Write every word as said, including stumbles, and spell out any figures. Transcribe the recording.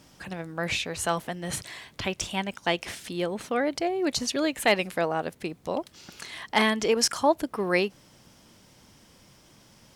kind of immerse yourself in this Titanic-like feel for a day, which is really exciting for a lot of people. And it was called the Great